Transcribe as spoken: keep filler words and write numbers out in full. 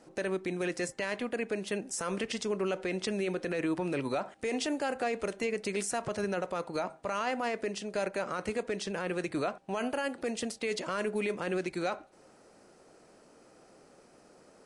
ഉത്തരവ് പിൻവലിച്ച് statutory pension സംരക്ഷിച്ചുകൊണ്ടുള്ള pension നിയമത്തിന് രൂപം നൽകുക, പെൻഷൻകാർക്കായി പ്രത്യേക ചികിത്സാ പദ്ധതി നടപ്പാക്കുക, പ്രായമായ പെൻഷൻകാർക്ക് അധിക പെൻഷൻ അനുവദിക്കുക, വൺ റാങ്ക് പെൻഷൻ സ്റ്റേജ് ആനുകൂല്യം അനുവദിക്കുക,